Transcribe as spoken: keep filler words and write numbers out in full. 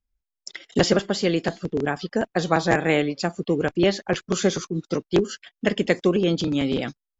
La seva especialitat fotogràfica es basa a realitzar fotografies als processos constructius d'arquitectura i enginyeria.